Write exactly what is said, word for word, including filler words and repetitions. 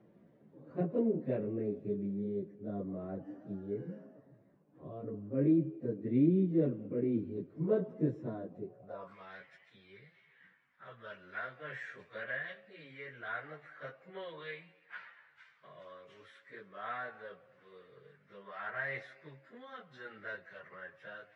खत्म करने के लिए इक़दामात किए और बड़ी तदरीज और बड़ी हिकमत के साथ इक़दामात किए। अब अल्लाह का शुक्र है कि ये लानत खत्म हो गई और उसके बाद अब दोबारा इसको क्यों आप जिंदा करना चाहते